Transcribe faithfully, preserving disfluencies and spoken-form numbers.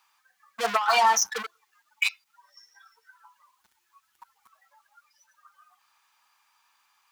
The boy asked.